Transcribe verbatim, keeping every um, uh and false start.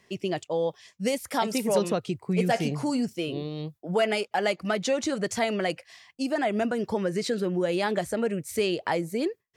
anything at all. This comes I think from... it's also a Kikuyu it's thing. It's a Kikuyu thing. Mm. When I, like, majority of the time, like, even I remember in conversations when we were younger, somebody would say, as in,